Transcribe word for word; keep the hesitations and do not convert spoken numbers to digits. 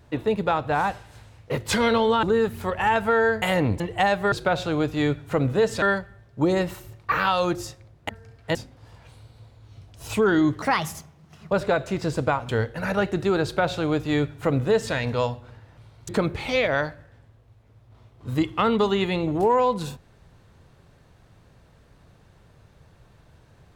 And think about that. Eternal life, live forever and ever, especially with you, from this earth, without and through Christ. What's God teach us about her? And I'd like to do it especially with you from this angle. Compare the unbelieving world's